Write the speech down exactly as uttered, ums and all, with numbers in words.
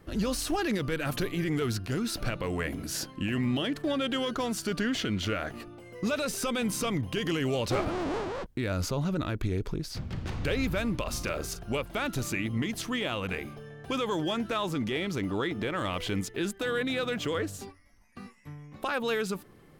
You're sweating a bit after eating those ghost pepper wings. You might want to do a constitution check. Let us summon some giggly water. Yes, I'll have an I P A, please. Dave and Buster's, where fantasy meets reality. With over one thousand games and great dinner options, is there any other choice? Five layers of